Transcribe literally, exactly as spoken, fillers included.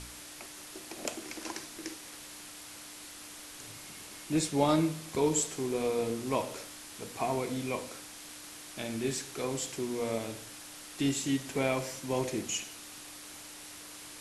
This one goes to the lock, the power E lock, and this goes to uh, D C twelve voltage.